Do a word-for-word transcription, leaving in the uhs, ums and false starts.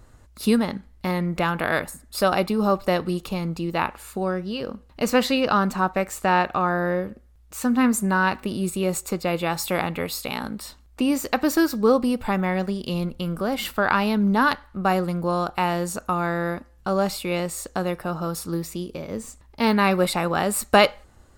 human and down to earth. So I do hope that we can do that for you, especially on topics that are sometimes not the easiest to digest or understand. These episodes will be primarily in English, for I am not bilingual as our illustrious other co-host Lucy is, and I wish I was, but